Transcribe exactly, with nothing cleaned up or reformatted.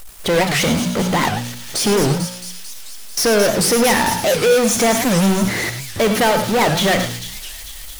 direction with that too. So, so yeah, it is definitely, it felt, yeah, ju-